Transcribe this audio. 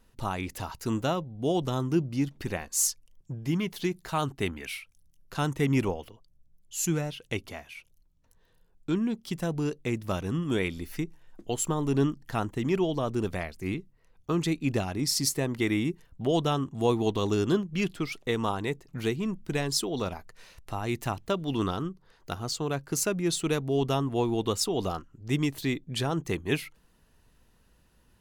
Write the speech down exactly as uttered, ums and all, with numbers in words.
Payitahtında Boğdanlı bir prens, Dimitri Kantemir, Kantemiroğlu, Süver Eker. Ünlü kitabı Edvar'ın müellifi, Osmanlı'nın Kantemiroğlu adını verdiği, önce idari sistem gereği Boğdan Voyvodalığı'nın bir tür emanet, rehin prensi olarak payitahtta bulunan, daha sonra kısa bir süre Boğdan Voyvodası olan Dimitri Cantemir,